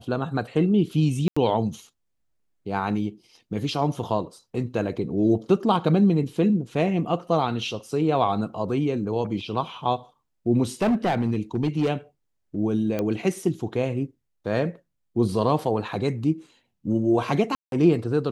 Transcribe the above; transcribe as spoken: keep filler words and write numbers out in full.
افلام احمد حلمي في زيرو عنف، يعني مفيش عنف خالص. انت لكن وبتطلع كمان من الفيلم فاهم اكتر عن الشخصية وعن القضية اللي هو بيشرحها، ومستمتع من الكوميديا وال- والحس الفكاهي، فاهم، والظرافة والحاجات دي، وحاجات عائلية انت تقدر